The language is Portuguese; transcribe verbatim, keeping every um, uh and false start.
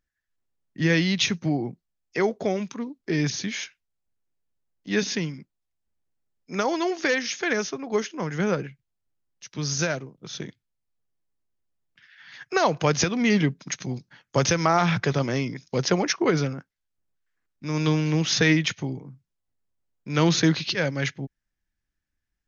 E aí, tipo, eu compro esses e assim, não não vejo diferença no gosto não, de verdade. Tipo, zero, assim. Não, pode ser do milho, tipo, pode ser marca também, pode ser um monte de coisa, né? Não, não, não sei, tipo, não sei o que que é, mas, tipo,